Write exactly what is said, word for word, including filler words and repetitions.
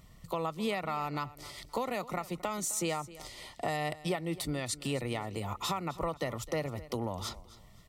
vieraana koreografi, tanssija ja nyt myös kirjailija Hanna Broterus, tervetuloa.